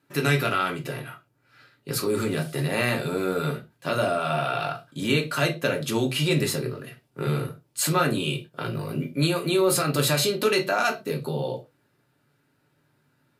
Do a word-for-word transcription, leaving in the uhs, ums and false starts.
ってないかなみたいな。いや、そういう風にやってね。うん。ただ、家帰ったら上機嫌でしたけどね。うん。妻に、あの、にお、におさんと写真撮れたってこ